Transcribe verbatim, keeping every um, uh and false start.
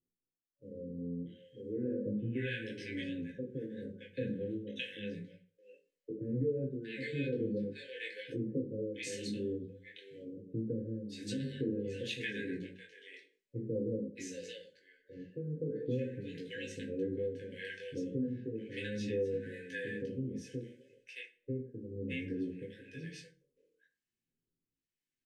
어, 원래 약간 빙기라는 그러면 커피는 약간 머리가 아프니까 강교가지고 커피가 인터뷰가 있어서 진짜는 진짜는 쉽게 되는 것들이 있어서 그 그거는 골라서 먹을 것 같아요. 예를 들어서 미나시에서 하는데도 있어요. 케이크 메인으로 하는 데도 있어요.